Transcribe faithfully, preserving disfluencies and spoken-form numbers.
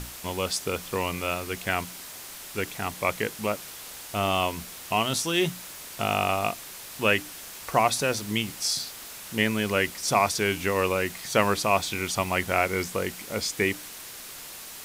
on the list to throw in the the camp the camp bucket. But um, honestly, uh, like processed meats, mainly like sausage or like summer sausage or something like that, is like a staple.